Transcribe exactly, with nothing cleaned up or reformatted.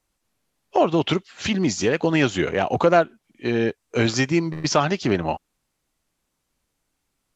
Orada oturup film izleyerek onu yazıyor. Ya o kadar e, özlediğim bir sahne ki benim o.